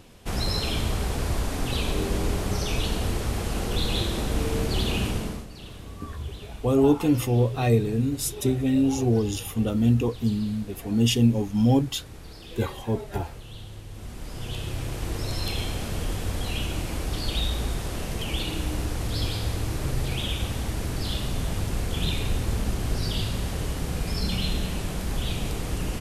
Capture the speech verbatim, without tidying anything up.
While working for Ireland, Stevens was fundamental in the formation of Maud the Hooper.